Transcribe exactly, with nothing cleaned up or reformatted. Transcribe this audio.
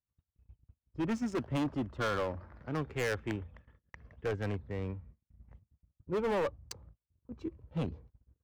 See, this is a painted turtle. I don't care if he does anything. Leave him alone. Would you? Hey,